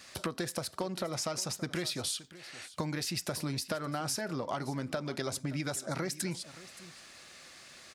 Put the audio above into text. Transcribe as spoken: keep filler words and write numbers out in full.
protestas contra las alzas de precios. Congresistas lo instaron a hacerlo, argumentando que las medidas restringidas